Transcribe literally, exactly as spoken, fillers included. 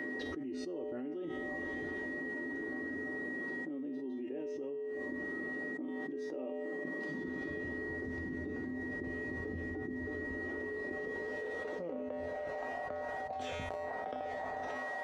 It's pretty slow, apparently. I don't think it's supposed to be that slow. Oh, just stop.